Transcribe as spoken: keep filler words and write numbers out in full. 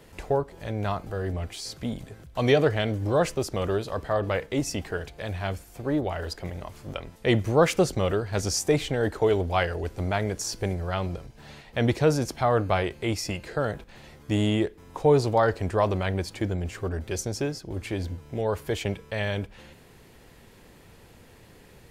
torque and not very much speed. On the other hand, brushless motors are powered by A C current and have three wires coming off of them. A brushless motor has a stationary coil of wire with the magnets spinning around them. And because it's powered by A C current, the coils of wire can draw the magnets to them in shorter distances, which is more efficient and